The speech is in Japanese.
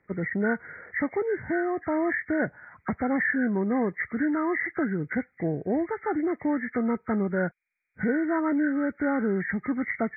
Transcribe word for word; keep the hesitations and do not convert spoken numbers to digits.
そうですね。そこに塀を倒して新しいものを作り直すという結構大掛かりな工事となったので、塀側に植えてある植物たち